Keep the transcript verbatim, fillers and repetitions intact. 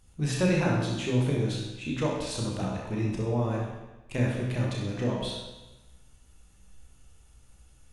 With steady hands and sure fingers, she dropped some of that liquid into the wine, carefully counting the drops.